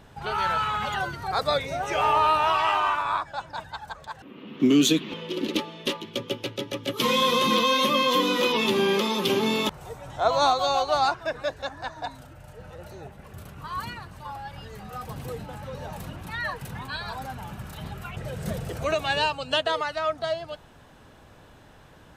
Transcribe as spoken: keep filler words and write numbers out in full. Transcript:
가서 이죠. 뮤직. 아고 아고 아고. ఇప్పుడు మన ముందట మజా ఉంటాయి.